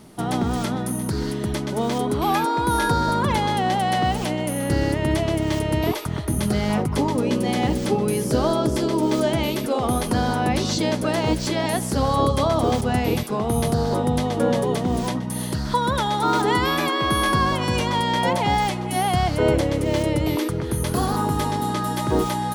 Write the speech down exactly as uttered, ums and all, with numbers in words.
Не куй, не куй, зозуленько, най щебече соловейко.